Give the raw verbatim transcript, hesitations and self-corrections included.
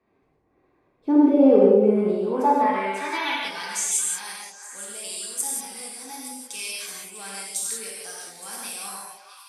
현대에 우리는 이 호산나를 찬양할 때 많이 쓰지만 원래 이 호산나는 하나님께 간구하는 기도였다고 하네요.